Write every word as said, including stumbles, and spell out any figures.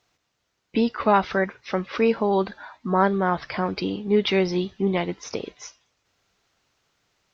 B. Crawford from Freehold, Monmouth County, New Jersey, United States.